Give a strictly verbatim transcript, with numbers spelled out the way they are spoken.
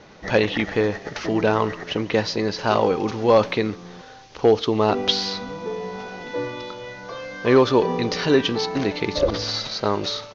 PayCube here, fall down, which I'm guessing is how it would work in Portal maps. And also intelligence indicators sounds